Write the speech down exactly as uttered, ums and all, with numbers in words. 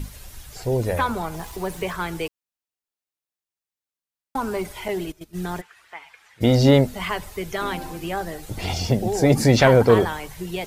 そうじゃよ。Someone was behind the Someone most holy did not expect. 美人。Perhaps they dined with the others. 美人。ついつい喋るとる。Allies who yet